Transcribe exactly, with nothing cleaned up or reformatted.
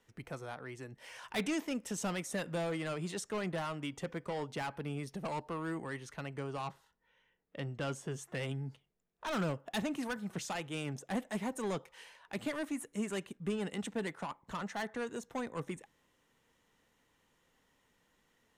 because of that reason. I do think to some extent, though, you know, he's just going down the typical Japanese developer route where he just kind of goes off and does his thing. I don't know. I think he's working for Cygames. I, I had to look. I can't remember if he's he's like being an independent co- contractor at this point, or if he's